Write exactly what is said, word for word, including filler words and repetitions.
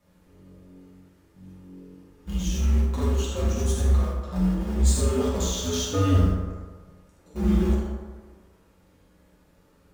出火した女性が担当ミサイル発射した、これ